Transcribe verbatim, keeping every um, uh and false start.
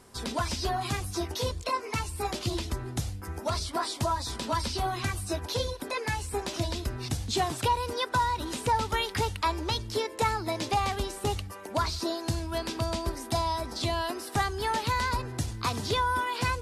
Wash your hands to keep them nice and clean. Wash, wash, wash, wash your hands to keep them nice and clean. Germs get in your body so very quick and make you dull and very sick. Washing removes the germs from your hand, and your hand